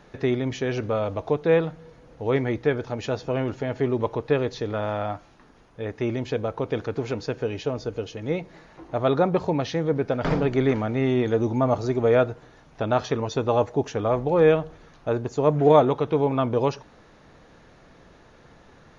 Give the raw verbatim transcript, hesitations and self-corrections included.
תהילים שיש בכותל, רואים היטב את חמישה ספרים, ולפעמים אפילו בכותרת של התהילים שבכותל כתוב שם ספר ראשון, ספר שני, אבל גם בחומשים ובתנכים רגילים. אני לדוגמה מחזיק ביד תנך של מוסד הרב קוק של הרב ברויר, אז בצורה ברורה, לא כתוב אמנם בראש